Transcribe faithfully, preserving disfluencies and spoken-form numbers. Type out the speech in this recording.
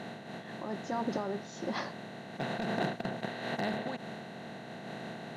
我交不交得起？